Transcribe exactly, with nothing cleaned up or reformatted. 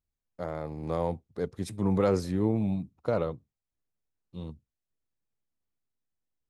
Ah, não. É porque, tipo, no Brasil, cara. hum,